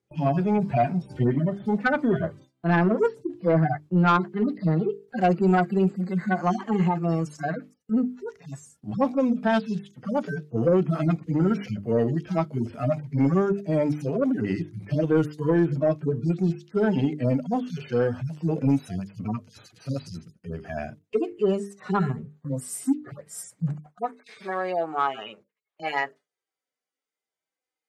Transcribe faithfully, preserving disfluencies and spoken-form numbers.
Positing in patents, trademarks, and copyrights. And I'm Elizabeth Gerhardt, not an attorney, but I do marketing for Gerhardt Law and have my own startup and podcast. Welcome to Passage to Profit, the road to entrepreneurship, where we talk with entrepreneurs and celebrities and tell their stories about their business journey and also share helpful insights about the successes that they've had. It is time for the secrets of the entrepreneurial mind. And